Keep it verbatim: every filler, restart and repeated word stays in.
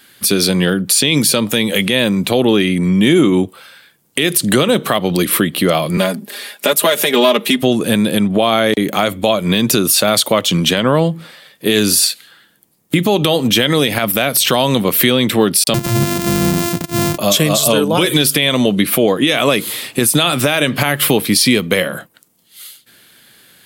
and you're seeing something, again, totally new, it's going to probably freak you out. And that that's why I think a lot of people and, and why I've bought into Sasquatch in general is people don't generally have that strong of a feeling towards some a, Changes a, a their life. Witnessed animal before. Yeah, like it's not that impactful if you see a bear.